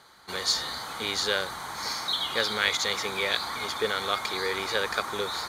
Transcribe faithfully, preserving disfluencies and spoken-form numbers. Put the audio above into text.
He's uh, he hasn't managed anything yet. He's been unlucky really. He's had a couple of